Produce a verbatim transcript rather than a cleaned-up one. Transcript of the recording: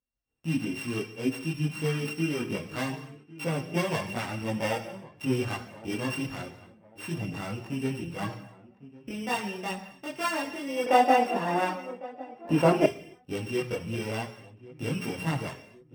地址是 h t t p 四六点 com， 在官网下安装包。注意好，别装 C 盘，系统盘空间紧张。明白明白，那装完这个又该干啥呀？第三步，连接本地 A I， 点左下角